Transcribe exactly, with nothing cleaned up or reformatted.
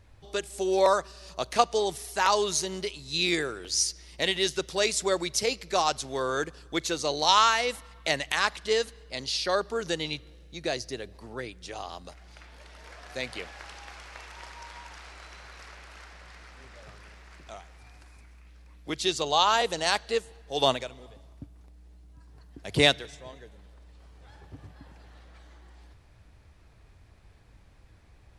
But for a couple of thousand years. And it is the place where we take God's word, which is alive and active and sharper than any... You guys did a great job. Thank you. All right. Which is alive and active. Hold on, I got to move it. I can't, they're stronger than me.